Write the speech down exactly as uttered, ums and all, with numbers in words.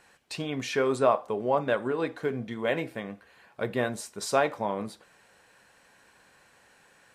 team shows up, the one that really couldn't do anything against the Cyclones,